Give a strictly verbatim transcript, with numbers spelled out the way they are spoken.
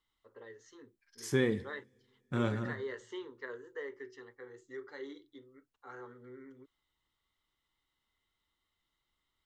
atrás, assim, meio que Sei. destrói. Eu fui Aham. cair assim, que as ideias que eu tinha na cabeça. E eu caí e a